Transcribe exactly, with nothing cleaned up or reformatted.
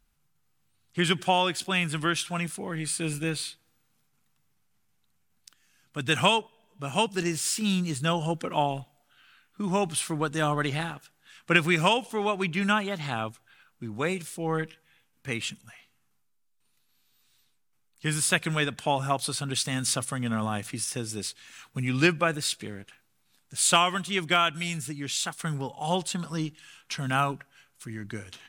Here's what Paul explains in verse twenty-four. He says this. But that hope, but hope that is seen is no hope at all. Who hopes for what they already have? But if we hope for what we do not yet have, we wait for it patiently. Here's the second way that Paul helps us understand suffering in our life. He says this, when you live by the Spirit, the sovereignty of God means that your suffering will ultimately turn out for your good.